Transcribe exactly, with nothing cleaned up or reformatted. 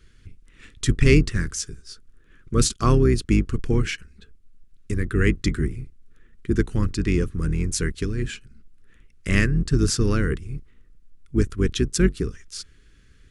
To pay taxes must always be proportioned, in a great degree, to the quantity of money in circulation, and to the celerity with which it circulates.